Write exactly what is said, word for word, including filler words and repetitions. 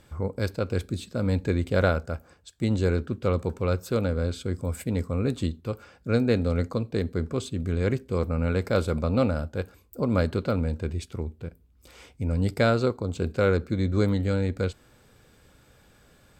è stata esplicitamente dichiarata: spingere tutta la popolazione verso i confini con l'Egitto, rendendo nel contempo impossibile il ritorno nelle case abbandonate, ormai totalmente distrutte. In ogni caso, concentrare più di due milioni di persone